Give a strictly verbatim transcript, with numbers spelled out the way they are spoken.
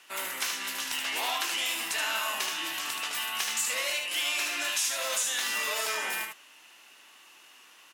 Walking down, taking the chosen road.